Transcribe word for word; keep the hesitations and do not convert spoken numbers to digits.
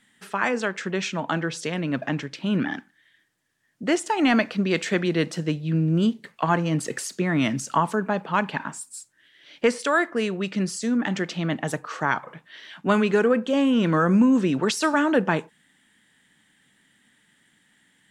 defies our traditional understanding of entertainment. This dynamic can be attributed to the unique audience experience offered by podcasts. Historically, we consume entertainment as a crowd. When we go to a game or a movie, we're surrounded by